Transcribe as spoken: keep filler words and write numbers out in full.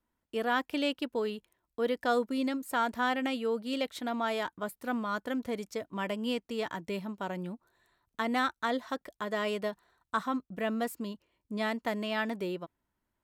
ഇറാഖിലേക്ക് പോയി ഒരു കൗപീനം സാധാരണ യോഗീലക്ഷണമായ വസ്ത്രം മാത്രം ധരിച്ച് മടങ്ങിയെത്തിയ അദ്ദേഹം പറഞ്ഞു, അന അൽ ഹഖ് അതായത് അഹം ബ്രഹ്മസ്മി, ഞാൻ തന്നെയാണ് ദൈവം.